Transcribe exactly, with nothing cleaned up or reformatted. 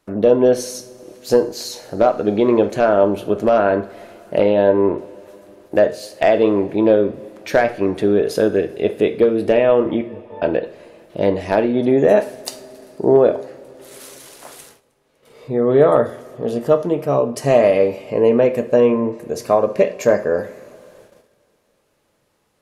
I've done this since about the beginning of times with mine, and that's adding, you know, tracking to it so that if it goes down, you can find it. And how do you do that? Well, here we are. There's a company called Tag, and they make a thing that's called a pet tracker.